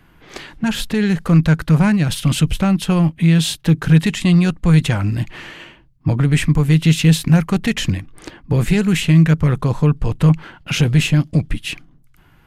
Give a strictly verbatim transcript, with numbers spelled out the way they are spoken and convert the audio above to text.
Nasz styl kontaktowania z tą substancją jest krytycznie nieodpowiedzialny. Moglibyśmy powiedzieć, jest narkotyczny, bo wielu sięga po alkohol po to, żeby się upić.